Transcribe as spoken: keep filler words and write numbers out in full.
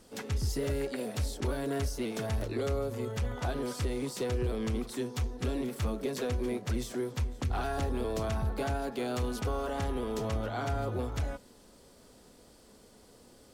Say yes when I say I love you. I know say you say love me too. No need for games like make this real. I know I got girls, but I know what I want.